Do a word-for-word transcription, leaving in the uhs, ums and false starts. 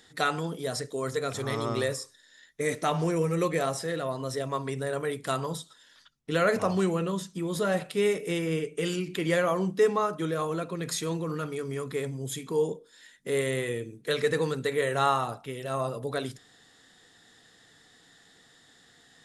americano y hace covers de canciones en Ah, inglés. Eh, está muy bueno lo que hace, la banda se llama Midnight Americanos. Y la verdad que están wow. muy buenos. Y vos sabés que eh, él quería grabar un tema, yo le hago la conexión con un amigo mío que es músico, eh, el que te comenté que era, que era vocalista